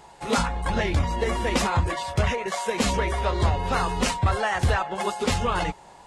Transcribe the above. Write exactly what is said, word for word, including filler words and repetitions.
Block ladies, they pay homage, but haters say straight fell off. My last album was The Chronic.